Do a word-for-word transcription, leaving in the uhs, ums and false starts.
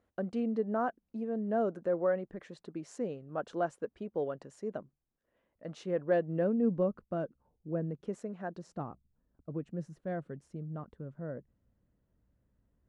Undine did not even know that there were any pictures to be seen, much less that people went to see them. And she had read no new book but When the Kissing Had to Stop, of which Missus Fairford seemed not to have heard.